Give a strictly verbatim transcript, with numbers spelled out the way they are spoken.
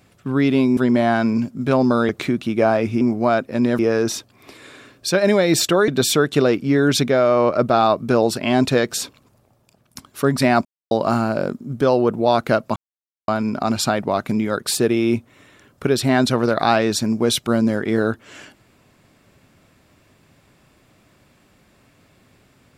reading Everyman, Bill Murray, a kooky guy, he what and he is. So anyway, story to circulate years ago about Bill's antics. For example, uh, Bill would walk up on, on a sidewalk in New York City, put his hands over their eyes and whisper in their ear,